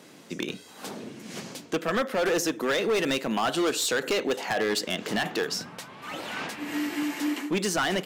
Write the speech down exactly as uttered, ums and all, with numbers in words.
P C B. The Permaproto is a great way to make a modular circuit with headers and connectors. We designed the